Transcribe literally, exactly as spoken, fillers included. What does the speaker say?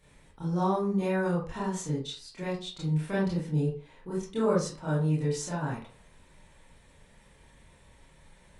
A long, narrow passage stretched in front of me, with doors upon either side.